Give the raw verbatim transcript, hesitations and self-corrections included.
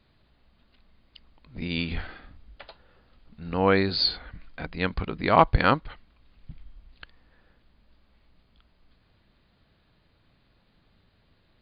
the noise at the input of the op-amp,